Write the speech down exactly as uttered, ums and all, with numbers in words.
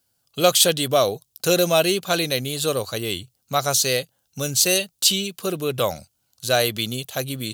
लक्षद्वीपआव धोरोमारि फालिनायनि जर'खायै माखासे मोनसे थि फोरबो दं जाय बेनि थागिबि